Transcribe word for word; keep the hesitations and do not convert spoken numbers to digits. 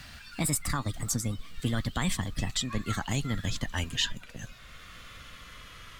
Es ist traurig anzusehen, wie Leute Beifall klatschen, wenn ihre eigenen Rechte eingeschränkt werden.